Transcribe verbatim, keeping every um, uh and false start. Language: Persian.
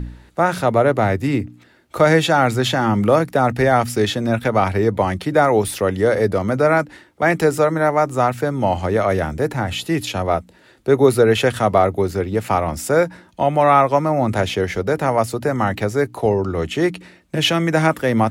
و خبر بعدی، کاهش ارزش املاک در پی افزایش نرخ بهره بانکی در استرالیا ادامه دارد و انتظار می‌رود ظرف ماه‌های آینده تشدید شود. به گزارش خبرگزاری فرانسه، آمار و ارقام منتشر شده توسط مرکز کورلوجیک نشان می‌دهد قیمت